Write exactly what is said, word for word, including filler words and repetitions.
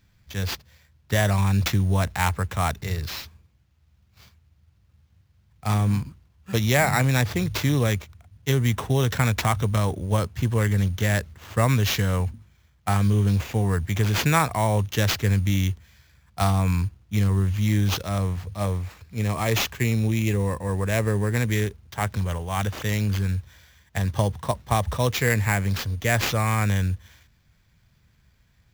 just dead on to what Apricot is. Um, but yeah, I mean, I think too, like, it would be cool to kind of talk about what people are going to get from the show uh, moving forward, because it's not all just going to be, um, you know, reviews of, of, you know, ice cream, weed, or, or whatever. We're going to be talking about a lot of things, and, and pop, pop culture, and having some guests on, and